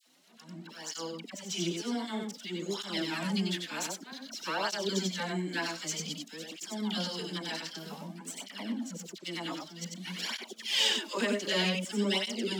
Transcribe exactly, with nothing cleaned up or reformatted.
Also, die Lesungen für dem Buch haben mir wahnsinnig Spaß gemacht. Es war aber so, dass ich dann nach, weiß ich nicht, zwölf Lesungen oder so immer dachte, warum man es nicht ein? Das tut mir dann auch ein bisschen leid. Und äh, zum Moment über